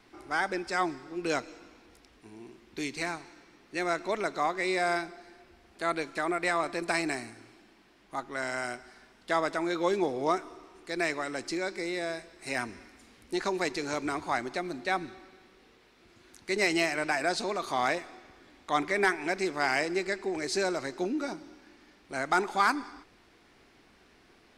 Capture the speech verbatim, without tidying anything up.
vá bên trong cũng được, tùy theo. Nhưng mà cốt là có cái uh, cho được cháu nó đeo ở trên tay này, hoặc là cho vào trong cái gối ngủ á, cái này gọi là chữa cái uh, hèm. Nhưng không phải trường hợp nào khỏi một trăm phần trăm. Cái nhẹ nhẹ là đại đa số là khỏi. Còn cái nặng thì phải như các cụ ngày xưa là phải cúng cơ, là ban khoán.